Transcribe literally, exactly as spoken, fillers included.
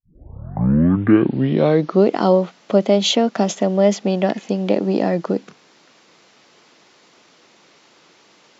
that we are good, our potential customers may not think that we are good.